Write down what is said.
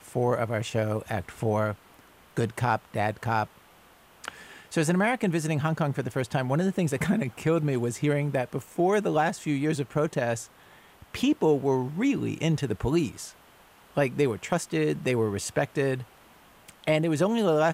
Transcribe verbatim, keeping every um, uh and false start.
four of our show, Act Four, Good Cop, Bad Cop. So as an American visiting Hong Kong for the first time, one of the things that kind of killed me was hearing that before the last few years of protests, people were really into the police. Like, they were trusted, they were respected. And it was only the last